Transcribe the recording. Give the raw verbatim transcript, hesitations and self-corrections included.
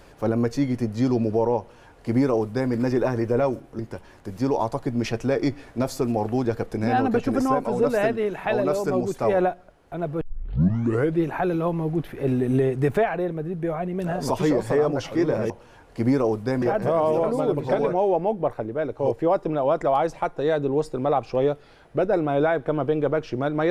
فلما تيجي تديله مباراه كبيره قدام النادي الاهلي ده، لو انت تديله اعتقد مش هتلاقي نفس المردود يا كابتن هاني. انا بشوف ان هو في ظل هذه الحاله اللي هو موجود فيها، لا انا هذه الحاله اللي هو موجود في اللي دفاع ريال مدريد بيعاني منها. صحيح، هي مشكله هي كبيره قدامي. هو انا بتكلم هو مجبر، خلي بالك هو في وقت من الاوقات لو عايز حتى يعدل وسط الملعب شويه، بدل ما يلاعب كامافينجا باك شمال ما